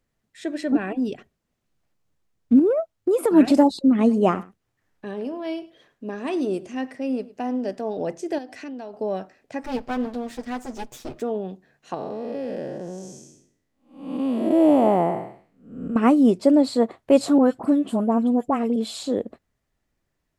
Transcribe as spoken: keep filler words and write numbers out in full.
是不是蚂蚁啊？嗯，你怎么知道蚂蚁是蚂蚁呀？啊，因为蚂蚁它可以搬得动，我记得看到过，它可以搬得动，是它自己体重好。蚂蚁真的是被称为昆虫当中的大力士。